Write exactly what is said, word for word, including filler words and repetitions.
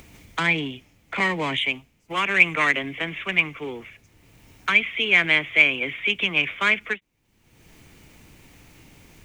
that is, car washing, watering gardens and swimming pools. I C M S A is seeking a five percent